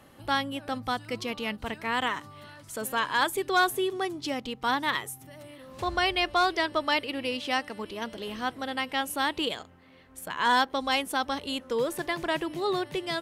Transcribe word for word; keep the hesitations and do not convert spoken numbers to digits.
mendatangi tempat kejadian perkara. Sesaat situasi menjadi panas. Pemain Nepal dan pemain Indonesia kemudian terlihat menenangkan Sadil saat pemain Sabah itu sedang beradu mulut dengan